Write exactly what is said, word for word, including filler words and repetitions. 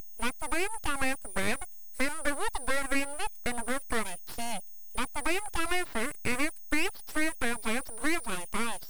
मतदान केला के बाद हम बहुत गौरवान्वित अनुभव करैत छी। मतदान केला सँ अहाँक पाँच छह पर वोट भऽ जाइत अछि।